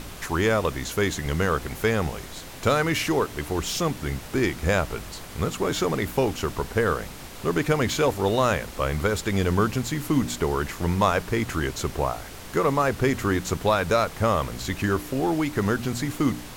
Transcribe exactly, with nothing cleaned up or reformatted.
realities facing American families. Time is short before something big happens, and that's why so many folks are preparing. They're becoming self-reliant by investing in emergency food storage from My Patriot Supply. Go to my patriot supply dot com and secure four-week emergency food.